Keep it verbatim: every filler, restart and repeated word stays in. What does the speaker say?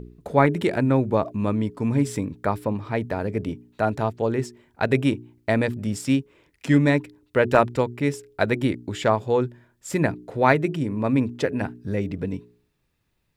ꯈ꯭ꯋꯥꯏꯗꯒꯤ ꯑꯅꯧꯕ ꯃꯃꯤ ꯀꯨꯝꯍꯩꯁꯤꯡ ꯀꯥꯞꯐꯝ ꯍꯥꯏꯇꯥꯔꯒꯗꯤ ꯇꯥꯟꯊꯥꯄꯣꯂꯤꯁ, ꯑꯗꯒꯤ ꯑꯦꯝ ꯑꯦꯐ ꯗꯤ ꯁꯤ, ꯀ꯭ꯌꯨꯃꯦꯛ, ꯄ꯭ꯔꯇꯥꯞ ꯇꯣꯀꯤꯁ, ꯑꯗꯒꯤ ꯎꯁꯥ ꯍꯣꯜ ꯁꯤꯅ ꯈ꯭ꯋꯥꯏꯗꯒꯤ ꯃꯃꯤꯡ ꯆꯠꯅ ꯂꯩꯔꯤꯕꯅꯤ꯫